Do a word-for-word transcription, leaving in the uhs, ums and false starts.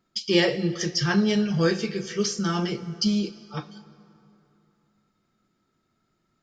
der in Britannien häufige Flussname Dee ab.